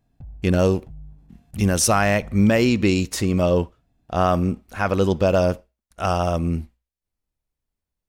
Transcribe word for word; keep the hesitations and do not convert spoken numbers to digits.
you know, you know, Ziyech, maybe Timo um, have a little better, um,